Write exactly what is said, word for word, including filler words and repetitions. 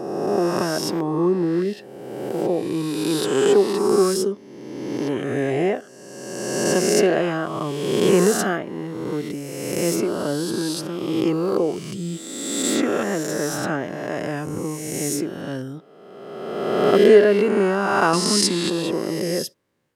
som overhovedet muligt en introduktion til kurset. Her så fortæller jeg om kendetegnene på det passive vredesmønster og gennemgår de syvoghalvtreds tegn, der er på passiv vrede. Og bliver der lidt mere baggrundsinformation om det her